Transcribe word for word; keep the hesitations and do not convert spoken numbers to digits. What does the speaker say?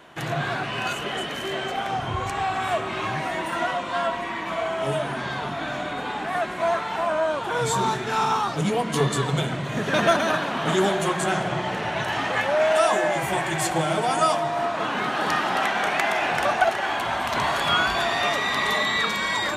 Are you on drugs at the minute? Are you on drugs now? No, you fucking square, why not?